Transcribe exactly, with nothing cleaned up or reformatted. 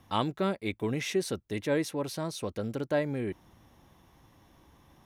आमकां एकुणीसशें सत्तेचाळीस वर्सा स्वतंत्रताय मेळ्ळी.